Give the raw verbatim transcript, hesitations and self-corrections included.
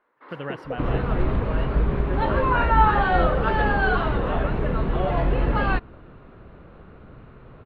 for the rest of my life.